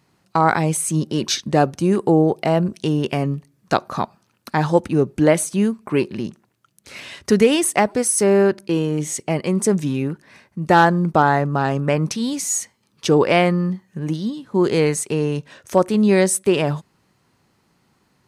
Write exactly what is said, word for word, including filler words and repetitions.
R I C H W O M A N dot com. I hope it will bless you greatly. Today's episode is an interview done by my mentees, Joanne Lee, who is a fourteen years stay-at-home